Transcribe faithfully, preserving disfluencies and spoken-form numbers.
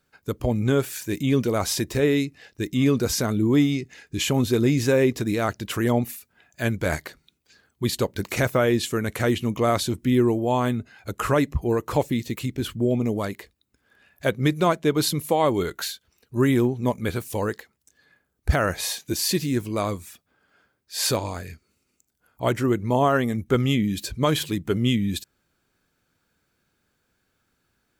the Pont Neuf, the Ile de la Cité, the Ile de Saint-Louis, the Champs-Élysées to the Arc de Triomphe, and back. We stopped at cafes for an occasional glass of beer or wine, a crepe or a coffee to keep us warm and awake. At midnight there was some fireworks, real, not metaphoric. Paris, the city of love. Sigh. I drew admiring and bemused, mostly bemused.